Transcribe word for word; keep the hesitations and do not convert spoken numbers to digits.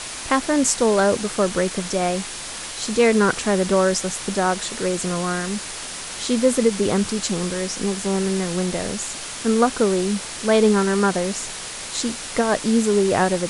Catherine stole out before break of day. She dared not try the doors lest the dog should raise an alarm. She visited the empty chambers and examined their windows, and luckily, lighting on her mother's, she got easily out of its